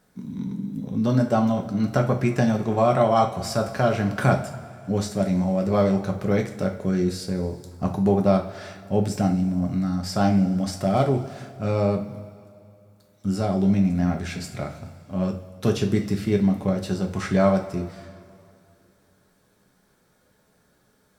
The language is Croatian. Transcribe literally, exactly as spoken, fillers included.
donedavno na takva pitanja odgovarao, ako sad kažem kad ostvarimo ova dva velika projekta koji se, ako Bog da, obznanimo na sajmu u Mostaru, za aluminij nema više straha. To će biti firma koja će zapošljavati